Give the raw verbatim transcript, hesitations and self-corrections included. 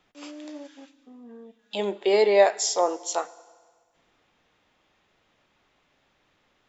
империя солнца